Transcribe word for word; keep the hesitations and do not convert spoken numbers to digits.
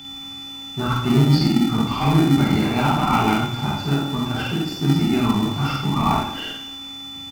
Nachdem sie die Kontrolle über ihr Erbe erlangt hatte, unterstützte sie ihre Mutter sporadisch.